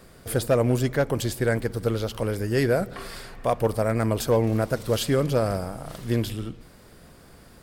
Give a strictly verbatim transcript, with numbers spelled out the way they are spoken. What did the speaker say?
La Festa de la Música consistirà en que totes les escoles de Lleida aportaran amb el seu alumnat actuacions a, dins